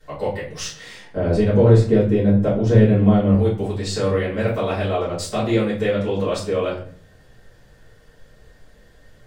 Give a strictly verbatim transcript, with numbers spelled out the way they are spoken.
kokemus. Siinä pohdiskeltiin, että useiden maailman huippufutisseurojen merta lähellä olevat stadionit eivät luultavasti ole